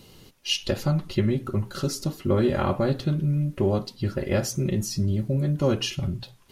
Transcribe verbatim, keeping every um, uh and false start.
Stefan Kimmig und Christoph Loy erarbeiteten dort ihre ersten Inszenierungen in Deutschland.